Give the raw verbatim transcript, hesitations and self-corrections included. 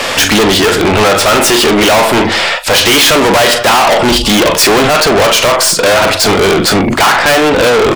Spiele nicht in hundertzwanzig irgendwie laufen, verstehe ich schon, wobei ich da auch nicht die Option hatte. Watch Dogs äh, habe ich zum, äh, zum gar keinen äh,